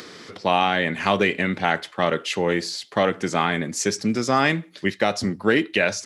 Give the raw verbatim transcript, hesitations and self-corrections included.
apply and how they impact product choice, product design, and system design. We've got some great guests